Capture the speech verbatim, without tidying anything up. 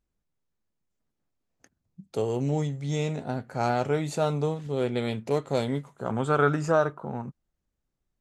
Todo muy bien. Acá revisando lo del evento académico que vamos a realizar con